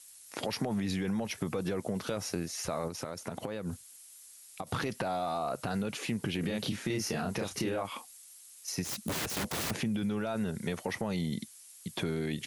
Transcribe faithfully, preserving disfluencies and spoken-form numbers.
franchement, visuellement, tu peux pas dire le contraire. C'est, ça, ça reste incroyable. Après, t'as, t'as un autre film que j'ai bien kiffé, c'est Interstellar. C'est, c'est un film de Nolan, mais franchement, il, il te, il